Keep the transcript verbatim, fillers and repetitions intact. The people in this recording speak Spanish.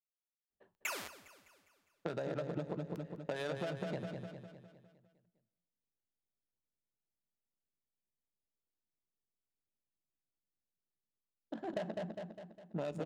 Pero todavía lo todavía lo están haciendo. No, eso